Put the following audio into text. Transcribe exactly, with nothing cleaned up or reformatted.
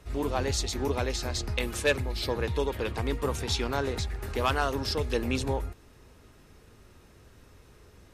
burgaleses y burgalesas, enfermos sobre todo, pero también profesionales que van a dar uso del mismo